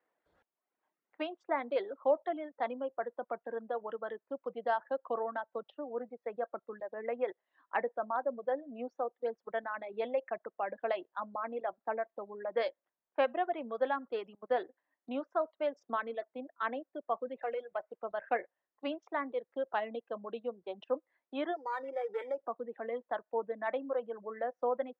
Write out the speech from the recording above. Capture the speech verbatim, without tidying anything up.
குயின்ஸ்லாந்தில் ஹோட்டலில் தனிமைப்படுத்தப்பட்டிருந்த ஒருவருக்கு புதிதாக கொரோனா தொற்று உறுதி செய்யப்பட்டுள்ள வேளையில் அடுத்த மாதம் முதல் நியூ சவுத் வேல்ஸ் உடனான எல்லை கட்டுப்பாடுகளை அம்மாநிலம் தளர்த்த உள்ளது. பிப்ரவரி முதலாம் தேதி முதல் நியூ சவுத் வேல்ஸ் மாநிலத்தின் அனைத்து பகுதிகளில் வசிப்பவர்கள் குயின்ஸ்லாந்திற்கு பயணிக்க முடியும் என்றும், இரு மாநில எல்லை பகுதிகளில் தற்போது நடைமுறையில் உள்ள சோதனை